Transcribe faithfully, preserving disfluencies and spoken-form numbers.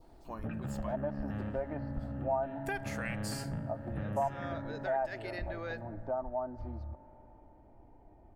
point with Spike. And this is the biggest one. That tracks. Of these bumps uh, they're a decade into it. We've done onesies.